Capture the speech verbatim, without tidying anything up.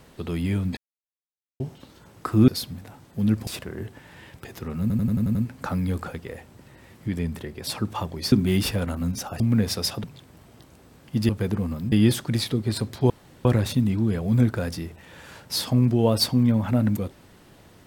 도 예언되고 그였습니다. 오늘 복시를 베드로는 강력하게 유대인들에게 설파하고 있어 메시아라는 사실. 본문에서 사도 이제 베드로는 예수 그리스도께서 부활하신 이후에 오늘까지 성부와 성령 하나님과